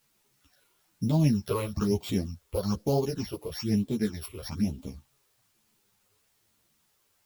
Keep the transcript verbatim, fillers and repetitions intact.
No entró en producción por lo pobre de su cociente de desplazamiento.